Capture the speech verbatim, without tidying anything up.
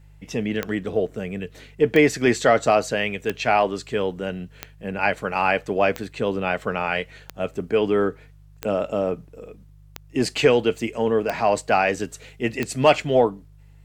Tim, you didn't read the whole thing, and it, it basically starts out saying if the child is killed, then an eye for an eye. If the wife is killed, an eye for an eye. Uh, if the builder uh, uh, is killed, if the owner of the house dies, it's it, it's much more